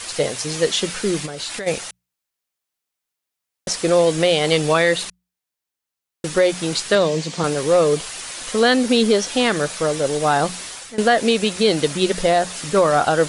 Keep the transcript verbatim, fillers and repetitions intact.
circumstances that should prove my strength. Ask an old man in wire breaking stones upon the road to lend me his hammer for a little while, and let me begin to beat a path to Dora out of